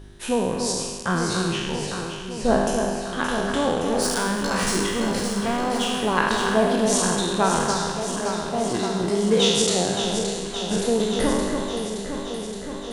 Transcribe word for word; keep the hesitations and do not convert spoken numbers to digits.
Floors unusual. Third, patterned doors and passage rooms. Large, flat, regular and glass. Delicious touch. Affording comfort.